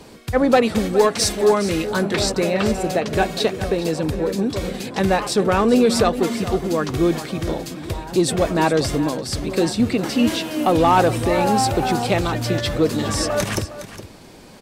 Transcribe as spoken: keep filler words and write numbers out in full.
Everybody who works for me understands that that gut check thing is important, and that surrounding yourself with people who are good people is what matters the most, because you can teach a lot of things, but you cannot teach goodness.